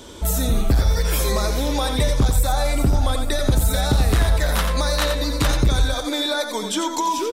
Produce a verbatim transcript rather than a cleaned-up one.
My woman dey my side, woman dey my side. My lady black, I love me like Ojuku.